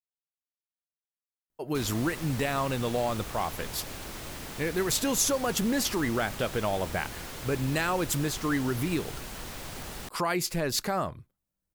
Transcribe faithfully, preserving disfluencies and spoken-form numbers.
what was written down in the law and the prophets. There was still so much mystery wrapped up in all of that, but now it's mystery revealed. Christ has come.